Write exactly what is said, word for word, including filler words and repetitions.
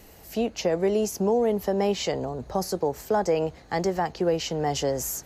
Future release more information on possible flooding and evacuation measures.